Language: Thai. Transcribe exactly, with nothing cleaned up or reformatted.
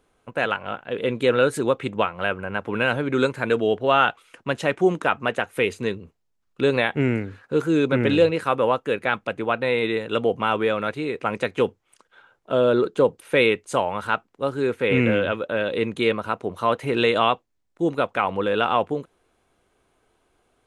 ตั้งแต่หลังเอ็นเกมแล้วรู้สึกว่าผิดหวังอะไรแบบนั้นนะผมแนะนำให้ไปดูเรื่อง Thunderbolt เพราะว่ามันใช้พุ่มกลับมาจากเฟสหนึ่งเรื่องเนี้ยอืมก็คือมัอืมนเป็นเรื่องที่เขาแบบว่าเกิดการปฏิวัติในระบบมาเวลเนาะที่หลังจากจบเอ่อจบเฟสสองอะครับก็คือเฟสเอ่ออืมเอ่อเอ็นเกมอะครับผมเขาเทเลย์ออฟพุ่มกับเก่าหมดเลยแล้วเอาพุ่ม